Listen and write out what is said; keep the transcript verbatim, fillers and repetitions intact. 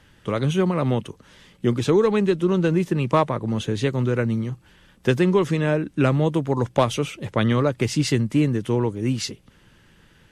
La canción se llama La Moto. Y aunque seguramente tú no entendiste ni papa, como se decía cuando era niño, te tengo al final La Moto por los Pasos, española, que sí se entiende todo lo que dice.